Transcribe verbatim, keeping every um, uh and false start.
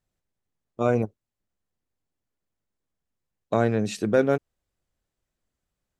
Aynen. Aynen işte ben hani